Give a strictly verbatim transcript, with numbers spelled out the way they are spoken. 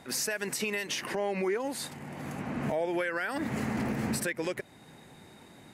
seventeen inch chrome wheels all the way around. Let's take a look at